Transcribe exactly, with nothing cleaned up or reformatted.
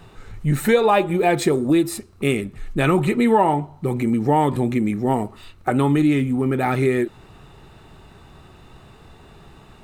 You feel like you at your wit's end. Now, don't get me wrong. Don't get me wrong. Don't get me wrong. I know many of you women out here